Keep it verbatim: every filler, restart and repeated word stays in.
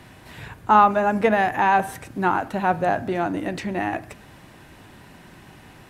Um, and I'm going to ask not to have that be on the internet.